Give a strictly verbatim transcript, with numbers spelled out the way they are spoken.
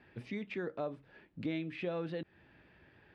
the future of game shows. And